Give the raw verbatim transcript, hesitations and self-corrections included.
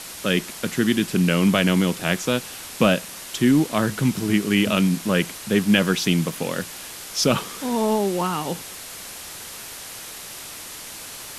like attributed to known binomial taxa, but two are completely un like they've never seen before. So. Oh wow.